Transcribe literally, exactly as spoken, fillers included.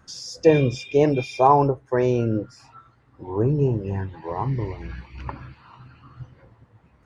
Distance came the sound of trains ringing and rumbling.